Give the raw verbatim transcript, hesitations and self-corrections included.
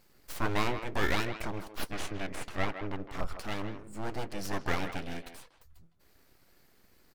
Vor einer Übereinkunft zwischen den streitenden Parteien wurde dieser beigelegt.